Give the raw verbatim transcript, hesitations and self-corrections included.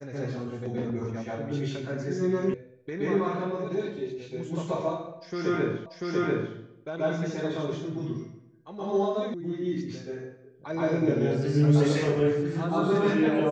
sene çalışıyor, benim görmüş yani bir işin kalitesi önemli. Benim, benim arkamda der ki işte Mustafa şöyledir, şöyledir. Ben, ben bir sene çalıştım budur. Ama, Ama o adam bu iyi işte. Aynen öyle.